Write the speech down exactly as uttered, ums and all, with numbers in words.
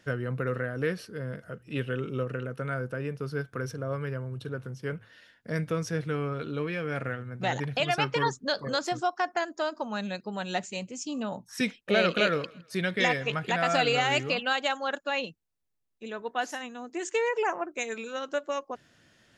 de avión, pero reales, eh, a- y re- lo relatan a detalle, entonces por ese lado me llamó mucho la atención. Entonces lo, lo voy a ver realmente, me Véala. tienes que Eh, pasar Realmente por, no, no, por no se eso. enfoca tanto en como en, como en el accidente, sino Sí, claro, eh, eh, claro, sino la, que que- más que la nada lo casualidad de que él digo. no haya muerto ahí. Y luego pasan y no, tienes que verla porque no te puedo contar.